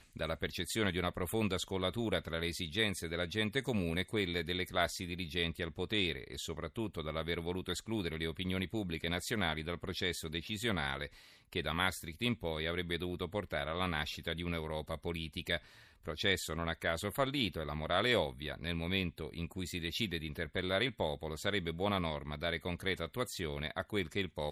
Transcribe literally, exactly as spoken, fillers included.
dalla percezione di una profonda scollatura tra le esigenze della gente comune e quelle delle classi dirigenti al potere e soprattutto dall'aver voluto escludere le opinioni pubbliche nazionali dal processo decisionale che da Maastricht in poi avrebbe dovuto portare alla nascita di un'Europa politica. Processo non a caso fallito e la morale ovvia: nel momento in cui si decide di interpellare il popolo sarebbe buona norma dare concreta attuazione a quel che il popolo